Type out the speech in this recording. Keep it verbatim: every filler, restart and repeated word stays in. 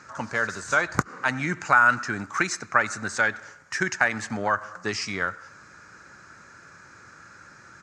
compared to the south, and you plan to increase the price in the south two times more this year.